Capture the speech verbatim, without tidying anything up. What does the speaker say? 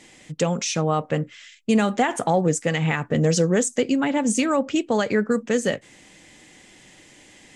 don't show up. And, you know, that's always going to happen. There's a risk that you might have zero people at your group visit.